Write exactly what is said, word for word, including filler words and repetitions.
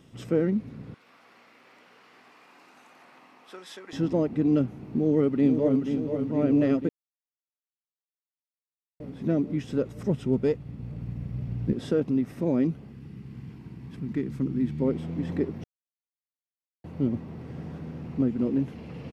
Transferring. So this is like in a more urban environment I am now. So now I'm used to that throttle a bit. It's certainly fine. So we get in front of these bikes. We just get. Oh, maybe not then.